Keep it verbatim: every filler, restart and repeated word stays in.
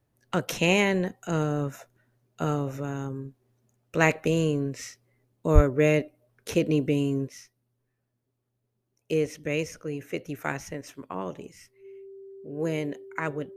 a can of of um, black beans or red kidney beans is basically fifty-five cents from Aldi's. When I would